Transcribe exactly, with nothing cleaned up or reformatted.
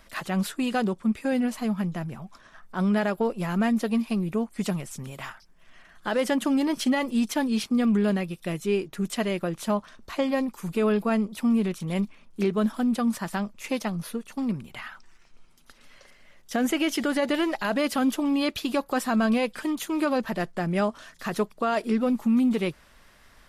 가장 수위가 높은 표현을 사용한다며 악랄하고 야만적인 행위로 규정했습니다. 아베 전 총리는 지난 이천이십 년 물러나기까지 두 차례에 걸쳐 팔 년 구 개월간 총리를 지낸 일본 헌정사상 최장수 총리입니다. 전 세계 지도자들은 아베 전 총리의 피격과 사망에 큰 충격을 받았다며 가족과 일본 국민들에게